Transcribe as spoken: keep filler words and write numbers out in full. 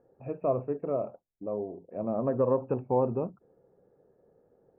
بحس على فكرة، لو يعني أنا جربت الحوار ده،